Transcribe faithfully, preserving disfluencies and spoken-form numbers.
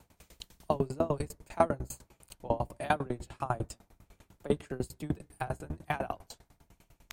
Although his parents were of average height, Baker stood as an adult.